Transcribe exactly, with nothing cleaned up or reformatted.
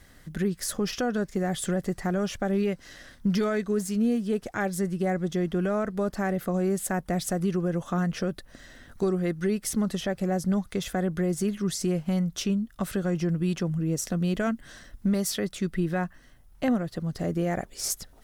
بریکس هشدار داد که در صورت تلاش برای جایگزینی یک ارز دیگر به جای دلار با تعرفه‌های صد درصدی روبرو خواهند شد. گروه بریکس متشکل از نه کشور برزیل، روسیه، هند، چین، آفریقای جنوبی، جمهوری اسلامی ایران، مصر، اتیوپی و امارات متحده عربی است.